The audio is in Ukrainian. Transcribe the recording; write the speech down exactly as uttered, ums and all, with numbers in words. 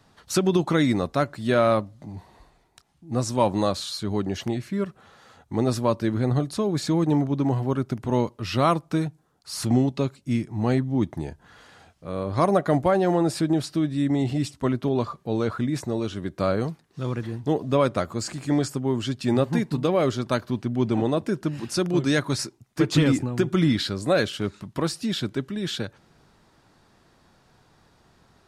Все буде Україна. Так я назвав наш сьогоднішній ефір. Мене звати Євген Гольцов, і сьогодні ми будемо говорити про жарти, смуток і майбутнє. Гарна кампанія у мене сьогодні в студії. Мій гість, політолог Олег Лісний. Олеже, вітаю. Добрий день. Ну, давай так, оскільки ми з тобою в житті на ти, то давай вже так тут і будемо на ти. Це буде якось теплі, тепліше, знаєш, простіше, тепліше.